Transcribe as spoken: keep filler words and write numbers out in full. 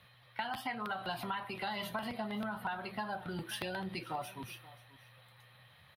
Cada cèl·lula plasmàtica és bàsicament una fàbrica de producció d'anticossos.